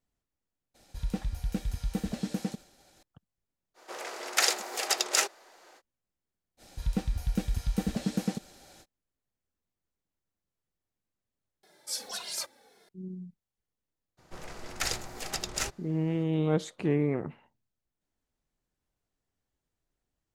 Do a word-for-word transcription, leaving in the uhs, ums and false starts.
Hum, acho que